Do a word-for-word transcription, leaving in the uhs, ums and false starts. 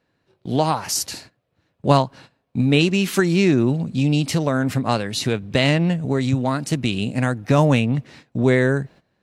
lost. Well, maybe for you, you need to learn from others who have been where you want to be and are going where